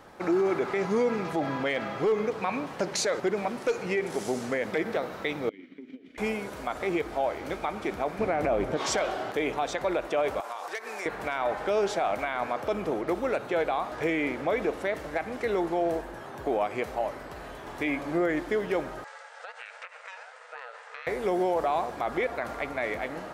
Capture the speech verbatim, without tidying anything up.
đưa được cái hương vùng miền, hương nước mắm thực sự, hương nước mắm tự nhiên của vùng miền đến cho cái người. Khi mà cái hiệp hội nước mắm truyền thống ra đời thực sự thì họ sẽ có luật chơi của họ. Doanh nghiệp nào, cơ sở nào mà tuân thủ đúng cái luật chơi đó thì mới được phép gắn cái logo của hiệp hội. Thì người tiêu dùng cái logo đó mà biết rằng anh này anh